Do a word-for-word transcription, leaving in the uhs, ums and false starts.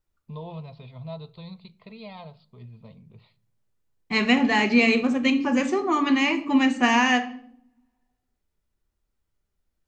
novo nessa jornada, eu tenho que criar as coisas ainda. É verdade. E aí você tem que fazer seu nome, né? Começar.